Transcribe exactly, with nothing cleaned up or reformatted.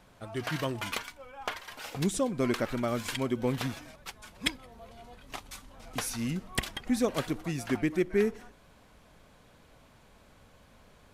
depuis Bangui. Nous sommes dans le quatrième arrondissement de Bangui. Ici, plusieurs entreprises de B T P